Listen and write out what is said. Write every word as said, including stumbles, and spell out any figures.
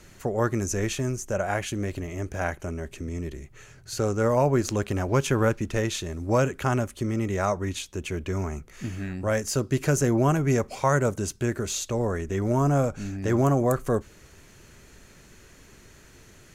for organizations that are actually making an impact on their community. So they're always looking at what's your reputation, what kind of community outreach that you're doing, mm-hmm. right? So because they want to be a part of this bigger story, they want to mm-hmm. they want to work for